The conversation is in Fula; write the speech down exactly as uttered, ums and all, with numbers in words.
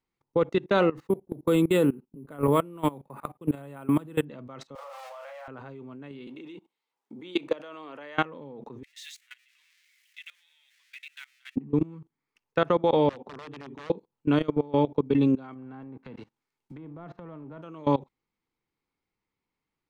pottital fukku koyngel ngal wanno ko hakkunde Real Madrid e Barcelona mo Real haymo nayi e ɗiɗi bi gadano Real o ko Vinicius ɗum tatobo o ko Rodrigo nayobo o ko Bellingham nanni kadi bi Barcelona gadano o